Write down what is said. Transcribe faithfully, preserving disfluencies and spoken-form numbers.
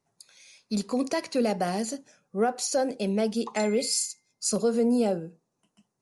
Ils contactent la base, Robson et Maggie Harris sont revenus à eux.